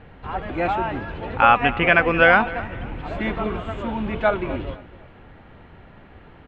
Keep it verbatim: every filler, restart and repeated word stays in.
আপনার ঠিকানা কোন জায়গা? শ্রীপুর সুগন্ধি টালডিগি।